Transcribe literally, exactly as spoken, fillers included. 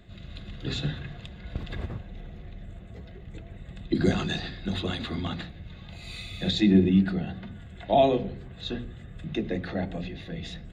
Yes, sir. You're grounded. No flying for a month. Now see to the Ikran. All of them. Sir, get that crap off your face.